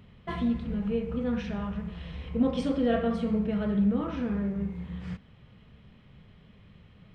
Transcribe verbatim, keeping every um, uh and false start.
La fille qui m'avait prise en charge. Et moi qui sortais de la pension Opéra de Limoges, euh,